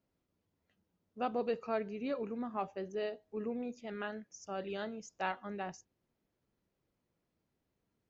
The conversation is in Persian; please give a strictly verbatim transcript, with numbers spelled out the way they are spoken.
و با بکارگیری علوم حافظه، علومی که من سالیانی است در آن دست